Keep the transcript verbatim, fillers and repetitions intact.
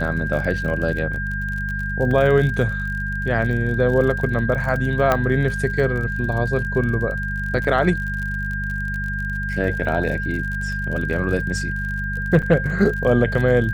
يا عم انت وحشني والله جامد. والله وانت. يعني زي ما بقول لك كنا امبارح قاعدين بقى عمالين نفتكر في اللي حصل كله بقى. فاكر علي؟ فاكر علي اكيد، هو اللي بيعمله ده يتنسي؟ ولا كمال؟